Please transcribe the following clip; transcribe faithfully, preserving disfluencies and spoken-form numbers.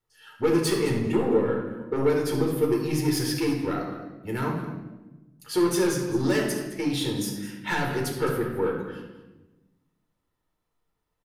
whether to endure or whether to look for the easiest escape route, you know? So it says, let patience have its perfect work.